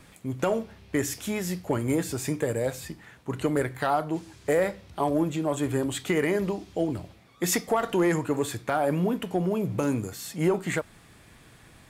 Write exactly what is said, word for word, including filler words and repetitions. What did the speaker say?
Então, pesquise, conheça, se interesse, porque o mercado é aonde nós vivemos, querendo ou não. Esse quarto erro que eu vou citar é muito comum em bandas, e eu que já